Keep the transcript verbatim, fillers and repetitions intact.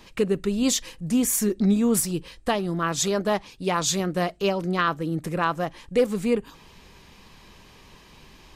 Cada país, disse Nyusi, tem uma agenda e a agenda é alinhada e integrada. Deve haver